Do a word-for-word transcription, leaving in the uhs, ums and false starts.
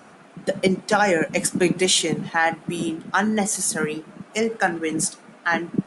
The entire expedition had been unnecessary, ill-conceived, and